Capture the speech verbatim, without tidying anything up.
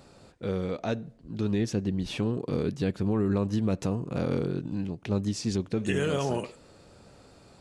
euh, a donné sa démission euh, directement le lundi matin, euh, donc lundi six octobre deux mille vingt-cinq. Et alors,